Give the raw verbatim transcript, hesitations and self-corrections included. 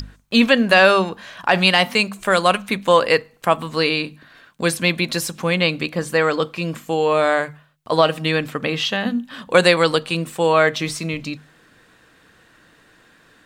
Even though, I mean, I think for a lot of people, it probably was maybe disappointing because they were looking for a lot of new information, or they were looking for juicy new details.